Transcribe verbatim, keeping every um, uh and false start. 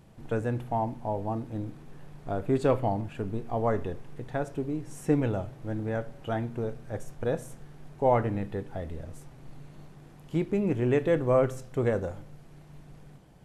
present form or one in uh, future form should be avoided. It has to be similar when we are trying to express coordinated ideas. Keeping related words together.